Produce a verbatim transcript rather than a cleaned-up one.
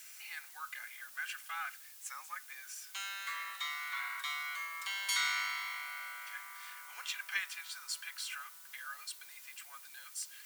And workout here. Measure five. Sounds like this. Okay. I want you to pay attention to those pick stroke arrows beneath each one of the notes.